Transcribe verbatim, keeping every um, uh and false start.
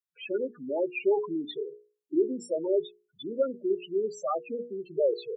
ક્ષણિક મોજ શોખની છે એવી સમજ જીવન કૂચનું સાચું પીઠબળ છે.